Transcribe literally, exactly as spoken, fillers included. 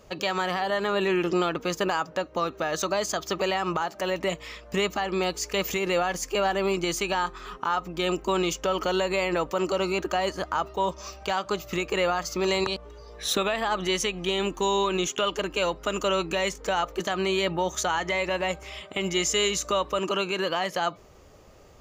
कि हमारे हर आने वाली वीडियो की नोटिफिकेशन आप तक पहुंच पाए। सो गाइस सबसे पहले हम बात कर लेते हैं फ्री फायर मैक्स के फ्री रिवार्ड्स के बारे में। जैसे कि आप गेम को इंस्टॉल कर लोगे एंड ओपन करोगे तो गाइस आपको क्या कुछ फ्री के रिवार्ड्स मिलेंगे। सो गाइस आप जैसे गेम को इंस्टॉल करके ओपन करोगे गाइस तो आपके सामने ये बॉक्स आ जाएगा गाइस। एंड जैसे इसको ओपन करोगे तो गाइस आप